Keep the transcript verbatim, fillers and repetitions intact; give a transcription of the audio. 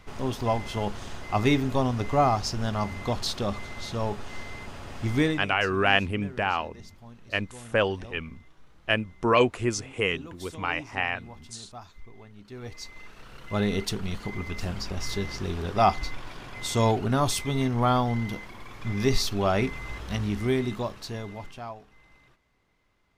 those logs. So I've even gone on the grass and then I've got stuck. So you really and I ran him down and felled him and broke his head with my hands. Back, but when you do it, well, it, it took me a couple of attempts. Let's just leave it at that. So we're now swinging round this way, and you've really got to watch out.